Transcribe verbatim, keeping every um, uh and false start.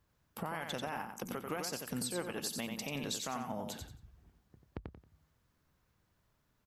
Prior to that, the Progressive Conservatives maintained a stronghold.